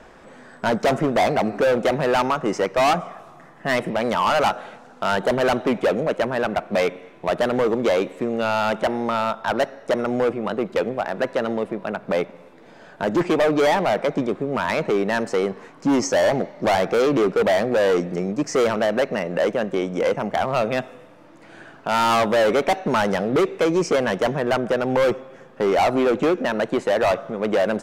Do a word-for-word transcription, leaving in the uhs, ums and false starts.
À, trong phiên bản động cơ một trăm hai mươi lăm á, thì sẽ có hai phiên bản nhỏ, đó là à, một trăm hai mươi lăm tiêu chuẩn và một trăm hai mươi lăm đặc biệt. Và một trăm năm mươi cũng vậy, phiên uh, trăm uh, Ablex một trăm năm mươi phiên bản tiêu chuẩn và Ablex một trăm năm mươi phiên bản đặc biệt. À, trước khi báo giá và các chương trình khuyến mãi thì Nam sẽ chia sẻ một vài cái điều cơ bản về những chiếc xe Honda Ablex này để cho anh chị dễ tham khảo hơn nha. À, về cái cách mà nhận biết cái chiếc xe này một trăm hai mươi lăm, một trăm năm mươi thì ở video trước Nam đã chia sẻ rồi, nhưng bây giờ Nam